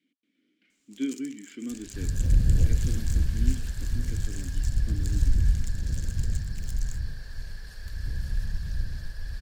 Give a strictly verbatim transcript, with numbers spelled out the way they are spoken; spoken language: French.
deux rue du Chemin de Sèvres, quatre-vingt-cinq mille trois cent quatre-vingt-dix Saint-Maurice.